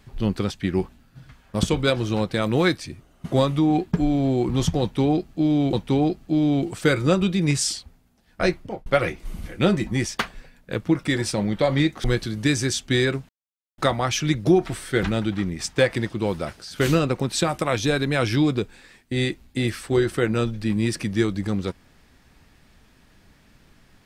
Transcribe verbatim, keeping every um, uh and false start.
não transpirou. Nós soubemos ontem à noite, quando o, nos contou o, contou o Fernando Diniz. Aí, pô, peraí, Fernando Diniz? É porque eles são muito amigos, no momento de desespero, o Camacho ligou para o Fernando Diniz, técnico do Audax. Fernando, aconteceu uma tragédia, me ajuda. E, e foi o Fernando Diniz que deu, digamos, a